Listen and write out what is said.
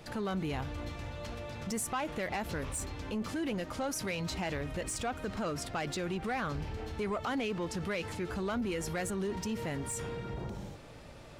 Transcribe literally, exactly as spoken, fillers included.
Colombia. Despite their efforts, including a close-range header that struck the post by Jody Brown, they were unable to break through Colombia's resolute defense.